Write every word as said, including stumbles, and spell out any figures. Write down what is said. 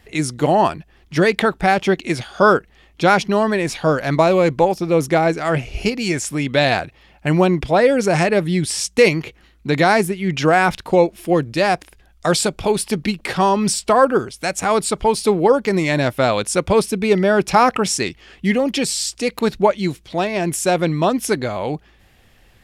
is gone. Drake Kirkpatrick is hurt. Josh Norman is hurt. And by the way, both of those guys are hideously bad. And when players ahead of you stink, the guys that you draft, quote, for depth are supposed to become starters. That's how it's supposed to work in the N F L. It's supposed to be a meritocracy. You don't just stick with what you've planned seven months ago.